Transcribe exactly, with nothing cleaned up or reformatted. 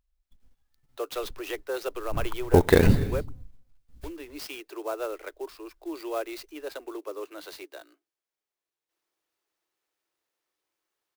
Tots els projectes de programari lliure okay. web, punt d'inici i trobada dels recursos que usuaris i desenvolupadors necessiten.